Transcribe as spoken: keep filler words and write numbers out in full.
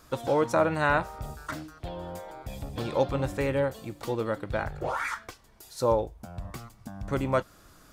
the forward side in half. When you open the fader, you pull the record back. So pretty much